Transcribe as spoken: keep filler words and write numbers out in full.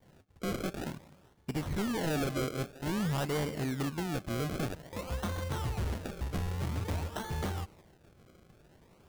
It is free available with free hardware and building materials.